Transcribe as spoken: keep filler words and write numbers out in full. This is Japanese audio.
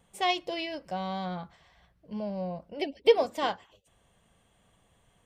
天才というか、もう、でも、でもさ、